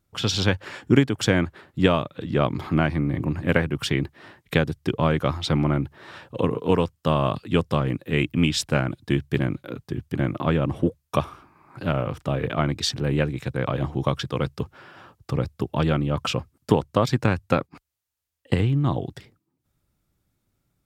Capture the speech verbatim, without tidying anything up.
Se, se yritykseen ja, ja näihin niin kuin erehdyksiin käytetty aika, semmoinen odottaa jotain, ei mistään tyyppinen, tyyppinen ajan hukka ää, tai ainakin silleen jälkikäteen ajan hukaksi todettu, todettu ajanjakso tuottaa sitä, että ei nauti.